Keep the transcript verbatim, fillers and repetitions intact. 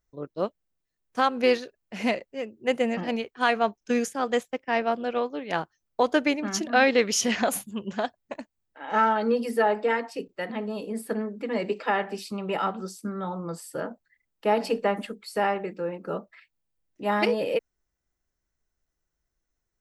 olurdu. Tam bir ne denir, Evet. hani, hayvan duygusal destek hayvanları olur ya, o da benim Hı için hı. öyle bir şey aslında. A, ne güzel gerçekten. Hani, insanın değil mi, bir kardeşinin, bir ablasının olması Evet gerçekten çok güzel bir duygu. ve Yani